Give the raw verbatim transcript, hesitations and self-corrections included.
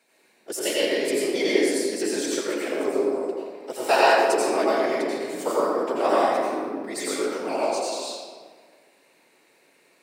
A statement is, is a description of the world, a fact that's unlikely to confirm or deny through research or analysis.